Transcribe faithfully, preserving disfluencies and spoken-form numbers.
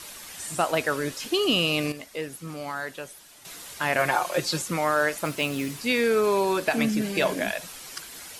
But like a routine is more just, I don't know, it's just more something you do that makes mm-hmm. you feel good.